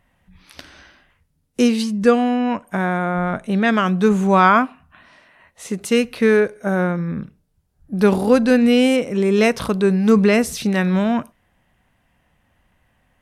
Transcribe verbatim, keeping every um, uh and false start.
évident euh, et même un devoir, c'était que euh, de redonner les lettres de noblesse finalement